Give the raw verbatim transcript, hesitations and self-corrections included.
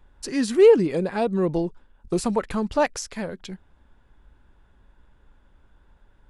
is really an admirable, though somewhat complex character.